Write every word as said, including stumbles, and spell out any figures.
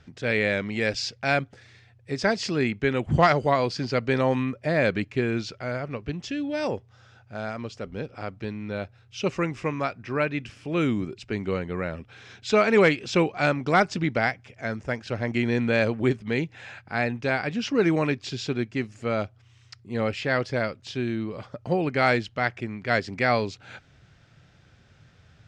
I am, yes. Um, it's actually been a quite a while since I've been on air because I've not been too well. Uh, I must admit, I've been uh, suffering from that dreaded flu that's been going around. So anyway, so I'm glad to be back, and thanks for hanging in there with me. And uh, I just really wanted to sort of give, uh, you know, a shout out to all the guys back in, guys and gals